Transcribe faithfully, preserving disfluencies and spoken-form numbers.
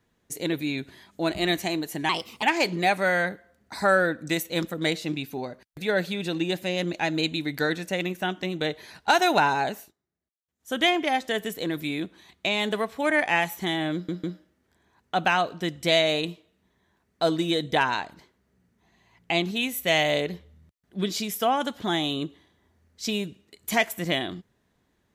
this interview on Entertainment Tonight, and I had never heard this information before. If you're a huge Aaliyah fan, I may be regurgitating something, but otherwise. So Dame Dash does this interview, and the reporter asked him about the day Aaliyah died. And he said when she saw the plane, she texted him